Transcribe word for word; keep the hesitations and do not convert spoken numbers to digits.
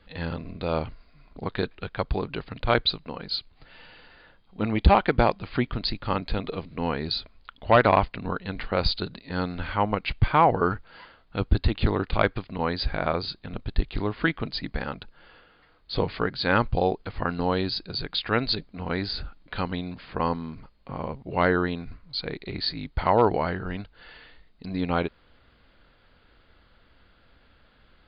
and uh, look at a couple of different types of noise. When we talk about the frequency content of noise, quite often we're interested in how much power a particular type of noise has in a particular frequency band. So for example, if our noise is extrinsic noise coming from uh, wiring, say A C power wiring in the United